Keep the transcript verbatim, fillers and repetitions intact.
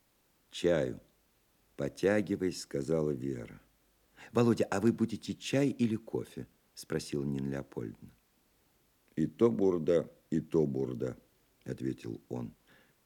Чаю, потягиваясь, сказала Вера. Володя, а вы будете чай или кофе? Спросила Нина Леопольдовна. И то бурда, и то бурда, ответил он.